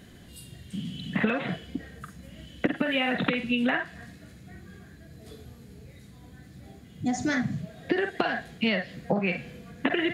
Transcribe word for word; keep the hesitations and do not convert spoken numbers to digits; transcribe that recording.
Hello, Tirupati யாராச்சும் போயிருக்கீங்களா? Yes ma'am. Tirupati, S, okay.